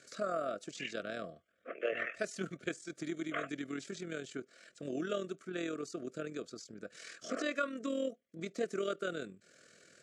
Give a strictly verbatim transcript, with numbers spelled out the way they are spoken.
스타 출신이잖아요. 네. 패스면 패스, 드리블이면 드리블, 슛이면 슛. 정말 올라운드 플레이어로서 못하는 게 없었습니다. 허재 감독 밑에 들어갔다는